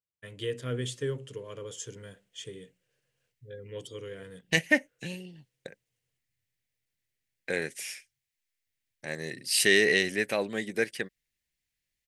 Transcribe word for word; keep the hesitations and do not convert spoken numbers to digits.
Yani G T A beşte yoktur o araba sürme şeyi, e, motoru yani. Evet. Yani şeye ehliyet almaya giderken